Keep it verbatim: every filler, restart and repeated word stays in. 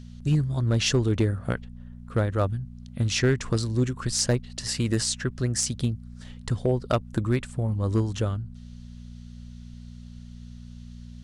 "Lean him on my shoulder, dear heart," cried Robin, and sure 'twas a ludicrous sight to see this stripling seeking to hold up the great form of Little John.